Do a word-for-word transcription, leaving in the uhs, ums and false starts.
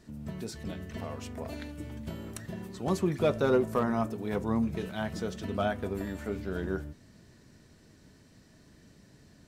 disconnect the power supply. So once we've got that out far enough that we have room to get access to the back of the refrigerator,